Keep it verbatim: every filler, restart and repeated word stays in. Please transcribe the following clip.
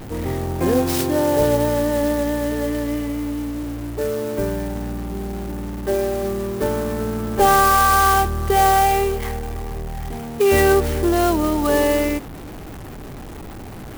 will say, that day you flew away.